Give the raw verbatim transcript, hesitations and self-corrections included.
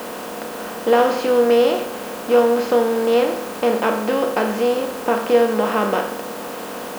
Lau Siew Mei, Yeo Song Nian and Abdul Aziz Pakkeer Mohamed.